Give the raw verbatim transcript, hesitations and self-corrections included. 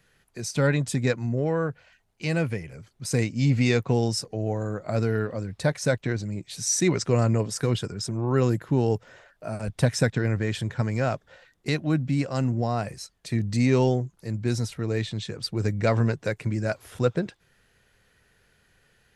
is starting to get more innovative, say e-vehicles or other other tech sectors. I mean, just see what's going on in Nova Scotia. There's some really cool uh, tech sector innovation coming up. It would be unwise to deal in business relationships with a government that can be that flippant